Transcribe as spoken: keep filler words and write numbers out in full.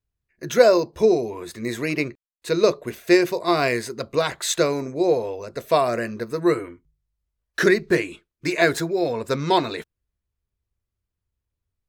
Drell paused in his reading to look with fearful eyes at the black stone wall at the far end of the room. Could it be the outer wall of the monolith?